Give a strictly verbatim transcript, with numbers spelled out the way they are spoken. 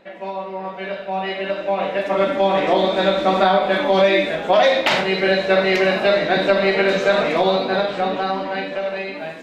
forty, minute forty, hit from forty, hold it, then up, jump out, then forty, then forty, seventy minutes, seventy minutes, seventy, then seventy minutes, seventy, hold it, then up, jump down, nine seventy, nine